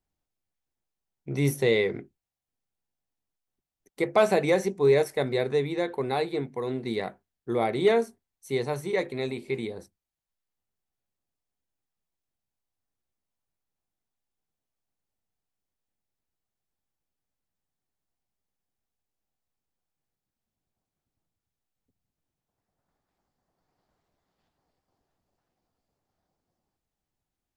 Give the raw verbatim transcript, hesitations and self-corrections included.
Dice, ¿qué pasaría si pudieras cambiar de vida con alguien por un día? ¿Lo harías? Si es así, ¿a quién elegirías?